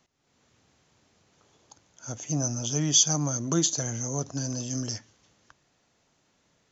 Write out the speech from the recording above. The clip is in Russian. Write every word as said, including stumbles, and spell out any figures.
афина назови самое быстрое животное на земле